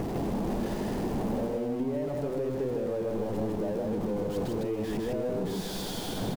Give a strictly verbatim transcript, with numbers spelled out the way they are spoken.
And the end of the place, the rider was died because two days he was